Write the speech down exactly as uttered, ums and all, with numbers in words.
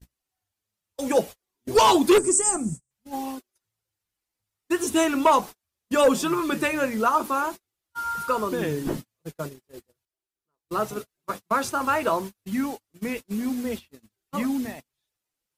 Oh joh. Wow, druk is hem. What? Dit is de hele map. Yo, zullen we meteen naar die lava? Of kan dat nee. niet? Dat kan niet zeker. Laten we... Waar, waar staan wij dan? New, mi new mission. New next.